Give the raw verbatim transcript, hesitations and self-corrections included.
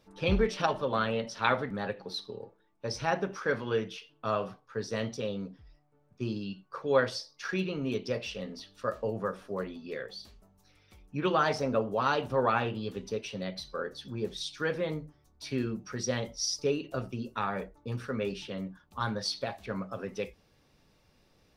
Cambridge Health Alliance, Harvard Medical School, has had the privilege of presenting the course Treating the Addictions for over forty years. Utilizing a wide variety of addiction experts, we have striven to present state-of-the-art information on the spectrum of addiction.